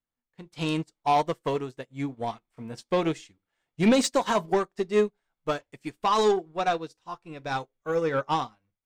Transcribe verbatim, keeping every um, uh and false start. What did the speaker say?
contains all the photos that you want from this photo shoot. You may still have work to do, but if you follow what I was talking about earlier on,